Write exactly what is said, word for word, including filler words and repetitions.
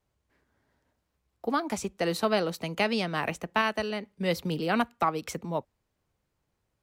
Kuvankäsittelysovellusten kävijämääristä päätellen myös miljoonat tavikset muok-